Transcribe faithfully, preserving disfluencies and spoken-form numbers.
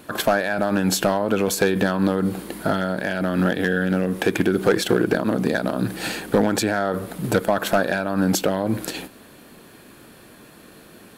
Foxfi add-on installed, it'll say download uh, add-on right here, and it'll take you to the Play Store to download the add-on. But once you have the Foxfi add-on installed,